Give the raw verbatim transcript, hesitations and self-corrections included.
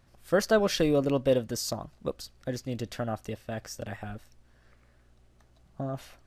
First I will show you a little bit of this song. Whoops, I just need to turn off the effects that I have off.